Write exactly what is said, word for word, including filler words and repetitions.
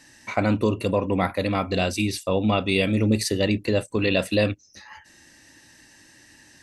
حنان تركي برضو مع كريم عبد العزيز، فهم بيعملوا ميكس غريب كده في كل الافلام.